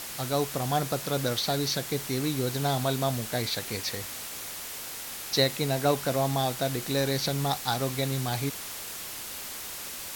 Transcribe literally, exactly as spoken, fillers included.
અગાઉ પ્રમાણપત્ર દર્શાવી શકે તેવી યોજના અમલમાં મુકાઈ શકે છે. ચેક ઇન અગાઉ કરવામાં આવતા ડિક્લેરેશનમાં આરોગ્યની માહિતી